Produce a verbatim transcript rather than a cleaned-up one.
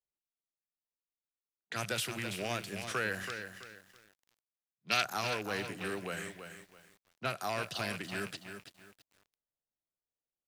God, that's what we want in prayer. Not our way, but your way. Not our plan, but your plan.